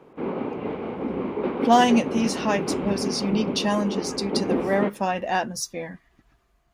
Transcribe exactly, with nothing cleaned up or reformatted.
Flying at these heights poses unique challenges due to the rarefied atmosphere.